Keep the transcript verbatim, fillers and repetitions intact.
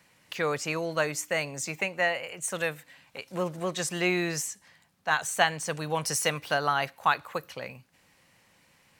security, all those things. Do you think that it's sort of, it, we'll, we'll just lose that sense of we want a simpler life quite quickly?